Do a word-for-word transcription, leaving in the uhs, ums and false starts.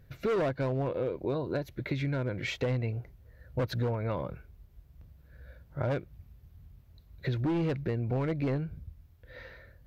I feel like I want, uh, well, that's because you're not understanding what's going on, right? Because we have been born again.